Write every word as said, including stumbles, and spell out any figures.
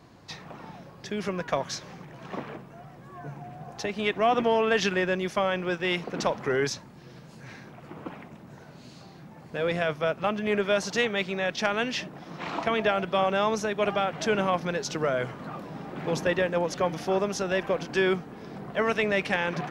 Two from the Cox. Taking it rather more leisurely than you find with the, the top crews. There we have uh, London University making their challenge. Coming down to Barn Elms, they've got about two and a half minutes to row. Of course, they don't know what's gone before them, so they've got to do everything they can to